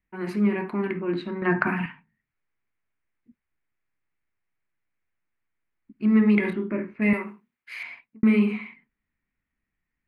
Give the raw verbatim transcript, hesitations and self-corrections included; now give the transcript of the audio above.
Una señora con el bolso en la cara y me miró súper feo. Y me,